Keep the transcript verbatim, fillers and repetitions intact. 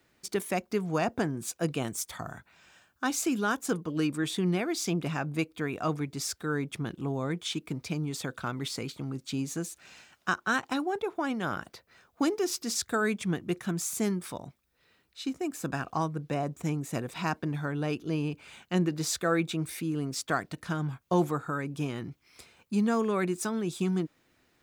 effective weapons against her. I see lots of believers who never seem to have victory over discouragement, Lord. She continues her conversation with Jesus. I, I wonder why not. When does discouragement become sinful? She thinks about all the bad things that have happened to her lately, and the discouraging feelings start to come over her again. You know, Lord, it's only human